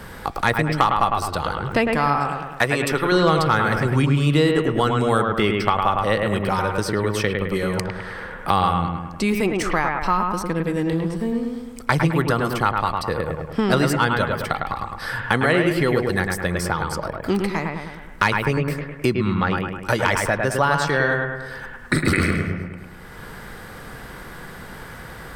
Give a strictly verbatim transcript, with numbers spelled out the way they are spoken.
I think Trop Pop is done. Thank God. I think it took a really long time. I think we needed one more big Trop Pop hit, and we got it this year with Shape of You. Um, Do you think Trap Pop is going to be the new thing? I think we're done with Trap Pop too. Hmm. At least I'm done with Trap Pop. I'm ready to hear what the next thing sounds like. Okay. I think it might. I, I said this last year.